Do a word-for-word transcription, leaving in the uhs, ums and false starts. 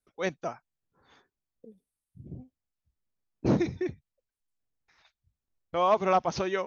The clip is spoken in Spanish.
Cuenta. No, pero la paso yo.